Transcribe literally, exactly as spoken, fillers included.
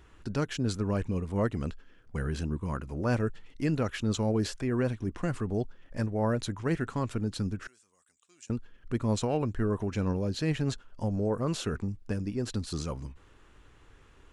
Deduction is the right mode of argument, whereas in regard to the latter, induction is always theoretically preferable and warrants a greater confidence in the truth of our conclusion because all empirical generalizations are more uncertain than the instances of them.